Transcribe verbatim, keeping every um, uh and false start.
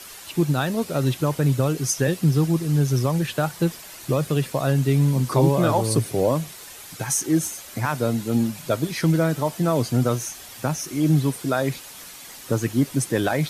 guten Eindruck. Also ich glaube, Benny Doll ist selten so gut in eine Saison gestartet, läuferig vor allen Dingen. Und kommt so, mir also auch so vor. Das ist, ja, dann, dann da will ich schon wieder drauf hinaus, ne, dass das eben so vielleicht das Ergebnis der leicht